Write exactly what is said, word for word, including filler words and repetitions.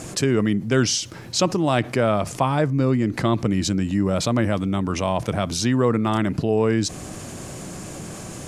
too. I mean, there's something like uh, five million companies in the U S I may have the numbers off that have zero to nine employees.